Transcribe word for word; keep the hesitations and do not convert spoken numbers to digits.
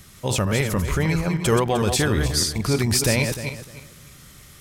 are made from premium durable materials, including stain